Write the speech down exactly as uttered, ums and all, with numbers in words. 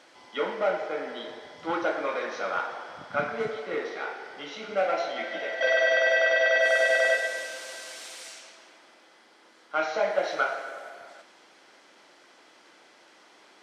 よんばん線に到着の電車は各駅停車西船橋行きです。発車いたします。